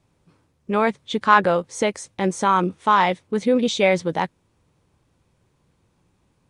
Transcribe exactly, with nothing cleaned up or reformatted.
North, Chicago, six, and Psalm five, with whom he shares with Ek.